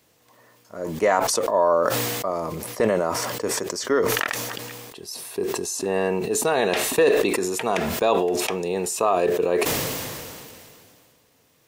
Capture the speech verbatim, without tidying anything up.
uh, gaps are um, thin enough to fit the screw. Just fit this in. It's not going to fit because it's not beveled from the inside, but I can